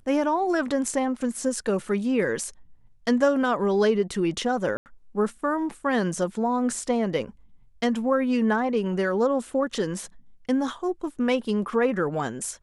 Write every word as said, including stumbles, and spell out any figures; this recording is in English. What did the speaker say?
They had all lived in San Francisco for years, and though not related to each other, were firm friends of long standing, and were uniting their little fortunes in the hope of making greater ones.